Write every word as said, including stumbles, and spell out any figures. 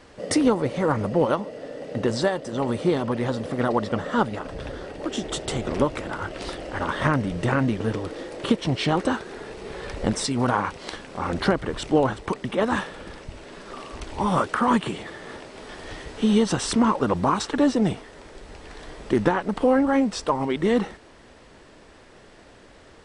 Tea over here on the boil, and dessert is over here, but he hasn't figured out what he's going to have yet. I want you to take a look at our, at our handy-dandy little kitchen shelter and see what our, our intrepid explorer has put together. Oh, crikey. He is a smart little bastard, isn't he? Did that in a pouring rainstorm, he did.